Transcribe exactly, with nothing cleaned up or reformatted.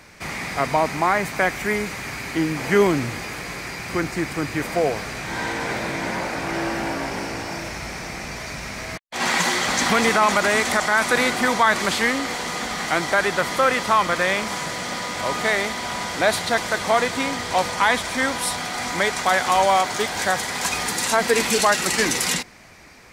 about my factory in June twenty twenty-four. twenty ton per day capacity, two bites machine, and that is the thirty ton per day. Okay, let's check the quality of ice cubes made by our big capacity two bites machine.